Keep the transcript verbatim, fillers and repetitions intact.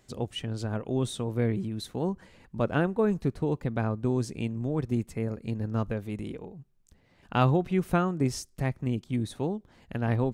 Options are also very useful, but I'm going to talk about those in more detail in another video. I hope you found this technique useful, and I hope